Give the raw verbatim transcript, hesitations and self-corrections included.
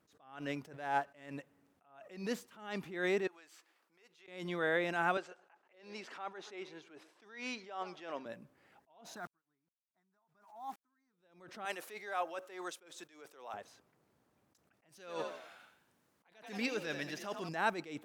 responding to that. And uh, in this time period, it was mid-January, and I was in these conversations with three young gentlemen, all separately, and but all three of them were trying to figure out what they were supposed to do with their lives. And so I got to meet with them and just help them navigate